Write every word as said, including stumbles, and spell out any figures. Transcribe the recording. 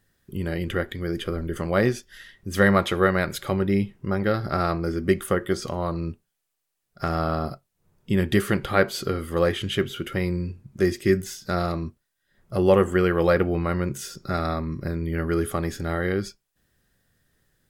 you know, interacting with each other in different ways. It's very much a romance comedy manga. Um, there's a big focus on, uh, you know, different types of relationships between these kids. Um, a lot of really relatable moments, um, and, you know, really funny scenarios.